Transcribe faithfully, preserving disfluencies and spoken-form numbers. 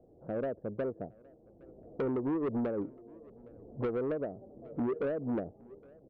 khayraadka dalka ee lagu idmay gobolada iyo eedna